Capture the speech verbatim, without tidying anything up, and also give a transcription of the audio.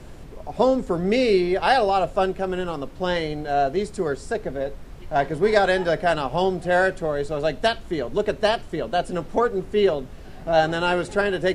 home for me, I had a lot of fun coming in on the plane. Uh, these two are sick of it because uh, we got into kind of home territory. So I was like, that field, look at that field. That's an important field. Uh, and then I was trying to take